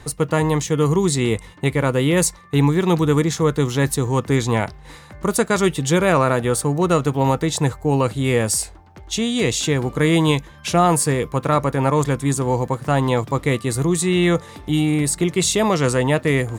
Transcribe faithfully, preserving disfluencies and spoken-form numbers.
з питанням щодо Грузії, яке Рада ЄС, ймовірно, буде вирішувати вже цього тижня. Про це кажуть джерела Радіо Свобода в дипломатичних колах ЄС. Чи є ще в Україні шанси потрапити на розгляд візового питання в пакеті з Грузією, і скільки ще може зайняти